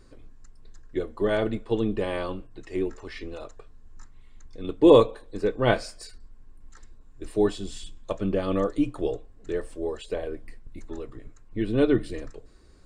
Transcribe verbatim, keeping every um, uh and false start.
You have gravity pulling down, the tail pushing up. And the book is at rest. The forces up and down are equal, therefore static equilibrium. Here's another example.